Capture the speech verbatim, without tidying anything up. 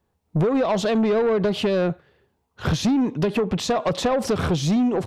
Wil je als mbo'er dat je gezien, dat je op hetzelfde gezien of